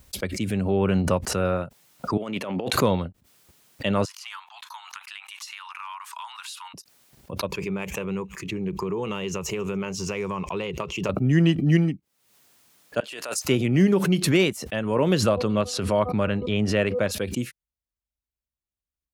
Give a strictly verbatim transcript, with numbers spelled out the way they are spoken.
perspectieven horen dat uh, gewoon niet aan bod komen. En als iets niet aan bod komt, dan klinkt iets heel raar of anders. Want wat dat we gemerkt hebben ook gedurende corona, is dat heel veel mensen zeggen van, allee, dat je dat nu niet... Nu, dat je dat tegen nu nog niet weet. En waarom is dat? Omdat ze vaak maar een eenzijdig perspectief